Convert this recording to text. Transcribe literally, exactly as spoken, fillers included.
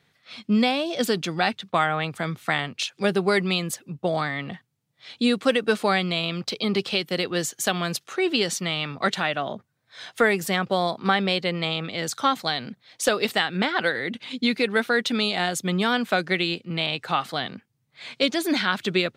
Né is a direct borrowing from French, where the word means born. You put it before a name to indicate that it was someone's previous name or title. For example, my maiden name is Coughlin, so if that mattered, you could refer to me as Mignon Fogarty, née Coughlin. It doesn't have to be a